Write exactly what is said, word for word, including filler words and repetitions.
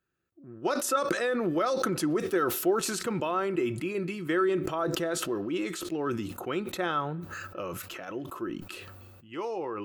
What's up and welcome to With Their Forces Combined, a D and D variant podcast where we explore the quaint town of Cattle Creek. You're